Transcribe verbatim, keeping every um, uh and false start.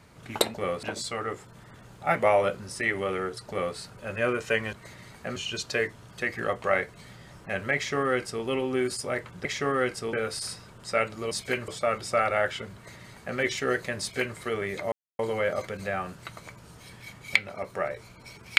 keeping close. Just sort of eyeball it and see whether it's close. And the other thing is, and just take take your upright and make sure it's a little loose. Like make sure it's a this side, a little spin side to side action, and make sure it can spin freely all, all the way up and down in the upright.